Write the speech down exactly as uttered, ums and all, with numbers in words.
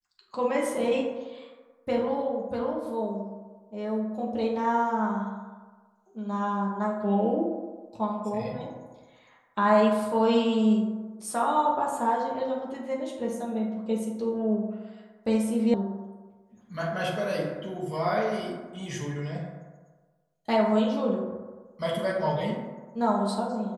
Comecei pelo, pelo voo. Eu comprei na, na, na Gol, com a Gol, né? Sim. Aí foi só a passagem, eu já vou te dizer os preços também, porque se tu pensa em vir. Mas, mas espera aí, tu vai em julho, né? É, eu vou em julho. Mas tu vai com alguém? Não, vou sozinha.